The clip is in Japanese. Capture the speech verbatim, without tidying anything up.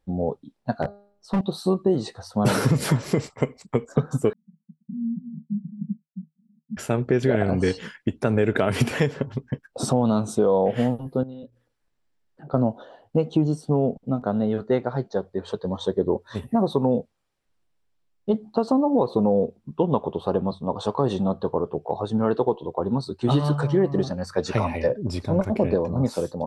もう、なんか、ほんと数ページしか進まない。そうそうそうそう。さんページぐらいなんで、一旦寝るか、みたいな。そうなんですよ。本当に。なんかあの、ね、休日の、なんかね、予定が入っちゃうっておっしゃってましたけど、なんかその、え、田さんの方はその、どんなことされます？なんか社会人になってからとか始められたこととかあります？休日限られてるじゃないですか、時間って。はいはい、時間そんなことでは何されてます？